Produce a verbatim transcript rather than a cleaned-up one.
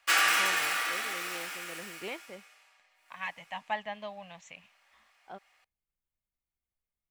Ajá, no sé, vendrían siendo los ingleses. Ajá, te está faltando uno, sí.